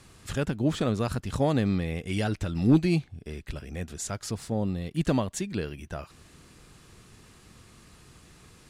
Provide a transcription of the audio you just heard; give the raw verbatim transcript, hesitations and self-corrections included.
נבחרת הגרוף של המזרח התיכון הם אייל תלמודי, קלרינט וסקסופון, איתמר ציגלר, גיטרה.